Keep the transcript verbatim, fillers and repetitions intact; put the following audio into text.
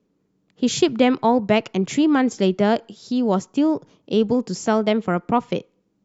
he shipped them all back and three months later he was still able to sell them for a profit